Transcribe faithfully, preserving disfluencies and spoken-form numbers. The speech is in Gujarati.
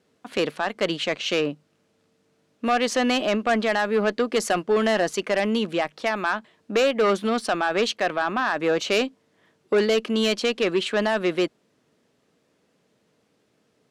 ફેરફાર કરી શકશે. મોરિસને એમ પણ જણાવ્યું હતું કે સંપૂર્ણ રસીકરણની વ્યાખ્યામાં બે ડોઝનો સમાવેશ કરવામાં આવ્યો છે. ઉલ્લેખનીય છે કે વિશ્વના વિવિધ